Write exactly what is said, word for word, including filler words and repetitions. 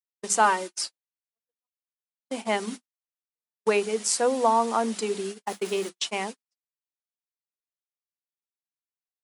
Besides, to him, waited so long on duty at the gate of chance,